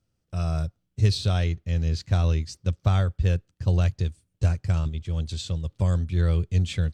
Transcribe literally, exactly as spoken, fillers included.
uh, his site and his colleagues, the fire pit collective dot com. He joins us on the Farm Bureau Insurance